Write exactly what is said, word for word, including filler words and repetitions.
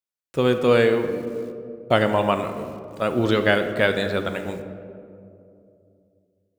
Toi, toi kaiken maailman, tai uusio käy, käytiin sieltä niin kuin